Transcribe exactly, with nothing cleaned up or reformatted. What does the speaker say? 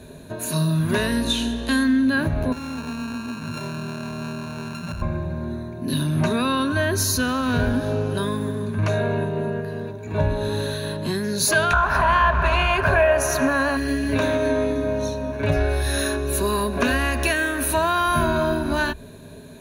For rich and the poor, the road is so long, and so happy Christmas for black and for white.